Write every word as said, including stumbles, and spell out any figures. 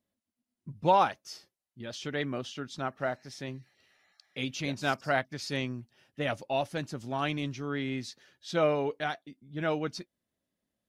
But yesterday, Mostert's not practicing. A-Chain's yes. not practicing. They have offensive line injuries. So, uh, you know, what's